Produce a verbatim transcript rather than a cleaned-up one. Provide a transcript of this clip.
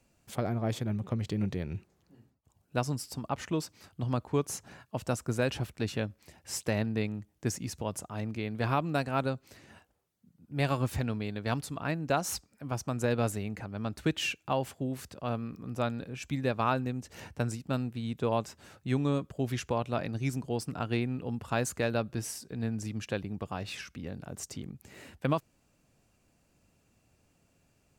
Fall einreiche, dann bekomme ich den und den. Lass uns zum Abschluss nochmal kurz auf das gesellschaftliche Standing des E-Sports eingehen. Wir haben da gerade mehrere Phänomene. Wir haben zum einen das, was man selber sehen kann. Wenn man Twitch aufruft ähm, und sein Spiel der Wahl nimmt, dann sieht man, wie dort junge Profisportler in riesengroßen Arenen um Preisgelder bis in den siebenstelligen Bereich spielen als Team. Wenn man